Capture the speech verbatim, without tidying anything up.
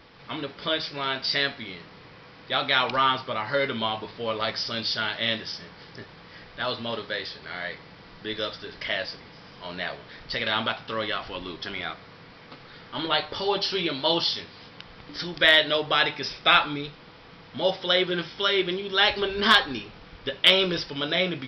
I'm the punchline champion. Y'all got rhymes, but I heard them all before, like Sunshine Anderson. That was motivation, alright? Big ups to Cassidy on that one. Check it out. I'm about to throw y'all for a loop. Check me out. I'm like poetry in motion. Too bad nobody can stop me. More flavor than flavor, and you lack monotony. The aim is for my name to be